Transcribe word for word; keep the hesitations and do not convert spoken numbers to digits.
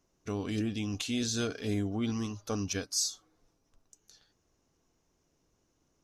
I Reading Keys e i Wilmington Jets.